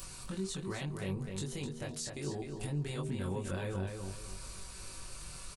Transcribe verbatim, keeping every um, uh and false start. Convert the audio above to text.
But it's a grand thing to think that skill can be of no avail.